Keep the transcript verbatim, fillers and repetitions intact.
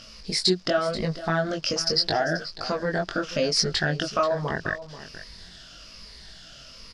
He stooped down and fondly kissed his daughter, covered up her face, and turned to follow Margaret.